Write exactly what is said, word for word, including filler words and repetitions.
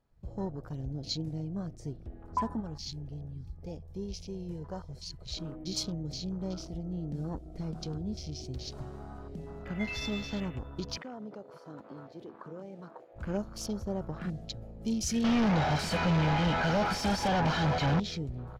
後部からの信頼も厚い。佐久間の進言によって ディーシーユー が発足し、自身も信頼するニーナを隊長に推薦した。科学捜査ラボ、市川美香子さん演じる黒江真子、科学捜査ラボ班長。 ディーシーユー の発足により科学捜査ラボ班長に就任。